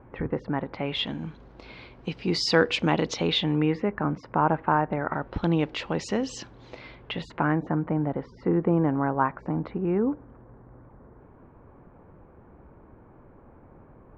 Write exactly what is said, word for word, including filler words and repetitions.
through this meditation. If you search meditation music on Spotify, there are plenty of choices. Just find something that is soothing and relaxing to you.